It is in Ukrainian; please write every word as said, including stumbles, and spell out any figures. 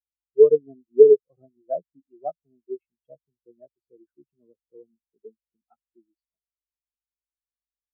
створенням дієвих організацій і варто найближчим часом зайнятися рішуче налаштованим студентським активістам.